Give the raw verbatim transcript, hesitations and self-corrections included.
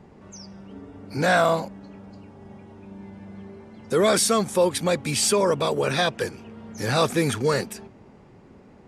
Now, there are some folks might be sore about what happened and how things went.